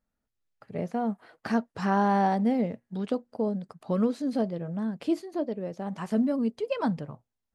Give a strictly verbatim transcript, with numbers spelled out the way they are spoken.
그래서 각 반을 무조건 그 번호 순서대로나 키 순서대로 해서 한 다섯 명이 뛰게 만들어.